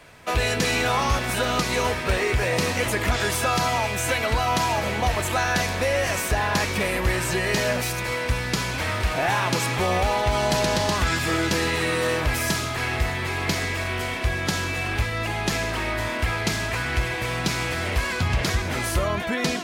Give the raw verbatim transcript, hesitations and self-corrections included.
In the arms of your baby, it's a country song, sing along. Moments like this, I can't resist. I was born for this. And some people